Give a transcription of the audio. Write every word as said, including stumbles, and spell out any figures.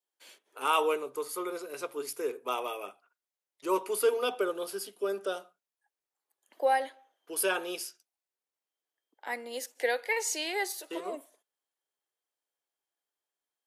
Ah, bueno, entonces solo en esa, esa pusiste. Va, va, va. Yo puse una, pero no sé si cuenta. ¿Cuál? Puse anís. Anís, creo que sí, es sí, como... ¿no?